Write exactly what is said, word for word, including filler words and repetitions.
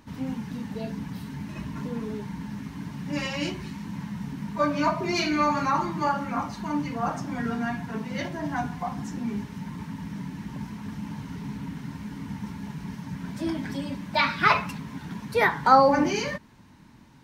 Hey, kon je opnemen waar mijn hand maar nat van die watermeloen en probeerde en het pakt niet. Doe, doe, dat had je al. Wanneer?